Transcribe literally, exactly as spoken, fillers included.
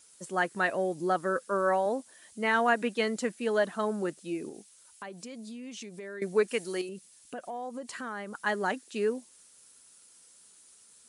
like my old lover Earl. Now I begin to feel at home with you. I did use you very wickedly, but all the time I liked you.